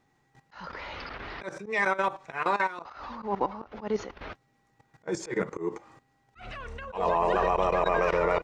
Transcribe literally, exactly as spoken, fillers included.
What is it? I was taking a poop.